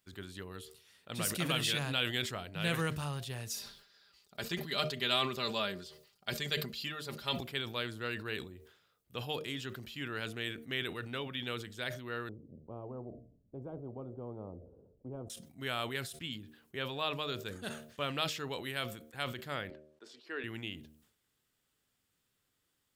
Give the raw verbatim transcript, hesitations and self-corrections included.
as good as yours. I'm, not, I'm not, even gonna, not even going to try. Not Never even. apologize. I think we ought to get on with our lives. I think that computers have complicated lives very greatly. The whole age of computer has made it, made it where nobody knows exactly where, uh, where exactly what is going on. We have we uh, we have speed. We have a lot of other things, but I'm not sure what we have the, have the kind, the security we need.